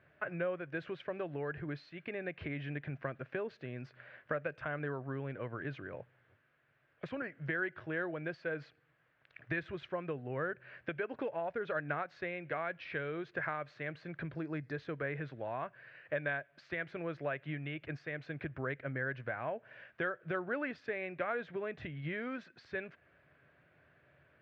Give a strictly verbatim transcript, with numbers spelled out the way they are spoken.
not know that this was from the Lord, who was seeking an occasion to confront the Philistines, for at that time they were ruling over Israel. I just want to be very clear when this says this was from the Lord. The biblical authors are not saying God chose to have Samson completely disobey his law and that Samson was like unique and Samson could break a marriage vow. They're, they're really saying God is willing to use sinful